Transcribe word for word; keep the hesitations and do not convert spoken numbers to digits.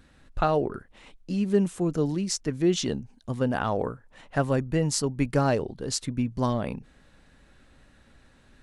power, even for the least division of an hour, have I been so beguiled as to be blind.